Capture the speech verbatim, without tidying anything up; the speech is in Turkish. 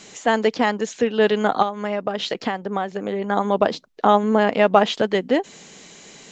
Sen de kendi sırlarını almaya başla, kendi malzemelerini alma baş- almaya başla dedi.